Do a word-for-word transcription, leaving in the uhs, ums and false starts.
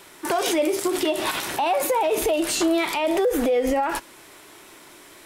todos eles porque essa receitinha é dos deuses, ó.